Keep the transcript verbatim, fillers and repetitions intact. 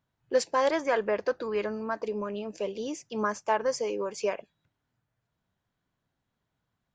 Los padres de Alberto tuvieron un matrimonio infeliz y más tarde se divorciaron.